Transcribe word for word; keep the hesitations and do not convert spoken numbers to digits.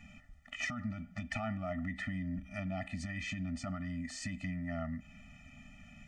shorten the, the time lag between an accusation and somebody seeking um,